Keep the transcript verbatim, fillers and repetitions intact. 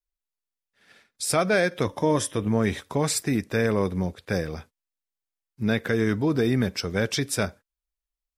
Sada eto kost od mojih kosti i telo od mog tela. Neka joj bude ime čovečica,